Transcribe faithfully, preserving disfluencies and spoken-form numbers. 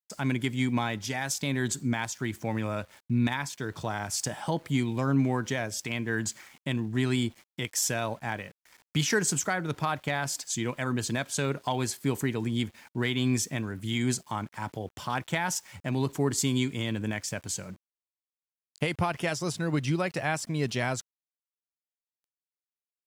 I'm going to give you my Jazz Standards Mastery Formula Masterclass to help you learn more jazz standards and really excel at it. Be sure to subscribe to the podcast so you don't ever miss an episode. Always feel free to leave ratings and reviews on Apple Podcasts, and we'll look forward to seeing you in the next episode. Hey, podcast listener, would you like to ask me a jazz